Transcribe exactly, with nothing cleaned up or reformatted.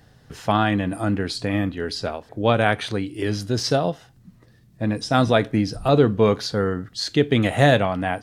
define and understand yourself. What actually is the self? And it sounds like these other books are skipping ahead on that.